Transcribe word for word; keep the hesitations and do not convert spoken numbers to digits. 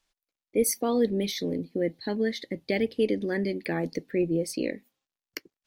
This followed Michelin, who had published a dedicated London guide the previous year.